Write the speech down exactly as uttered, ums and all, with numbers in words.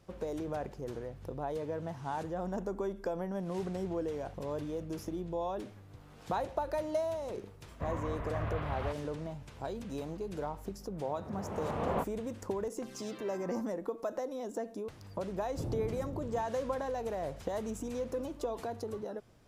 पहली बार खेल रहे हैं तो भाई अगर मैं हार जाऊँ ना तो कोई कमेंट में नूब नहीं बोलेगा। और ये दूसरी बॉल भाई पकड़ ले, बस एक रन तो भागा इन लोग ने। भाई गेम के ग्राफिक्स तो बहुत मस्त है, फिर भी थोड़े से चीप लग रहे हैं मेरे को, पता नहीं ऐसा क्यों। और गाइस स्टेडियम कुछ ज़्यादा ही बड़ा लग रहा है, शायद इसीलिए तो नहीं चौका चले जा रहा।